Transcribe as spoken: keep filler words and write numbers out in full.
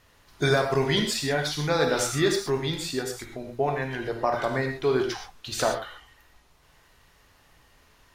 La provincia es una de las diez provincias que componen el departamento de Chuquisaca.